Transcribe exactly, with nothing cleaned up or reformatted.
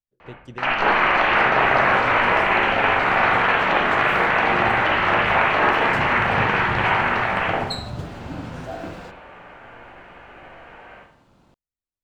Pek gidelim.